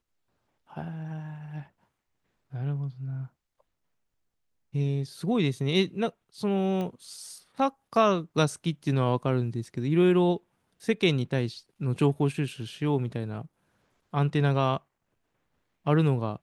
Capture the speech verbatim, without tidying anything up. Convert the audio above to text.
はい。なるほどな。えー、すごいですね。え、な、その、サッカーが好きっていうのはわかるんですけど、いろいろ世間に対しの情報収集しようみたいなアンテナがあるのが